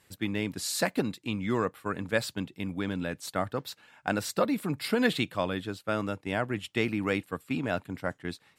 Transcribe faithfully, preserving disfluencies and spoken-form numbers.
has been named the second in Europe for investment in women-led startups. And a study from Trinity College has found that the average daily rate for female contractors